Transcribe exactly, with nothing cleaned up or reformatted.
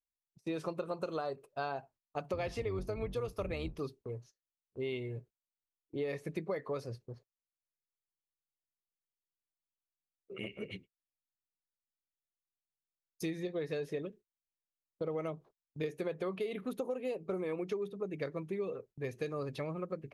Sí, es Hunter x Hunter Light. A, a Togashi le gustan mucho los torneitos, pues. Y, y este tipo de cosas, pues. Sí, sí, sí, Policía del Cielo. Pero bueno, de este me tengo que ir justo, Jorge, pero me dio mucho gusto platicar contigo. De este nos echamos una plática.